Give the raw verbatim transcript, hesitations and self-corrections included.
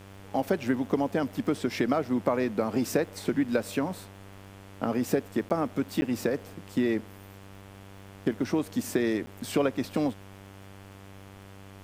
en fait, je vais vous commenter un petit peu ce schéma. Je vais vous parler d'un reset, celui de la science. Un reset qui n'est pas un petit reset, qui est quelque chose qui s'est, sur la question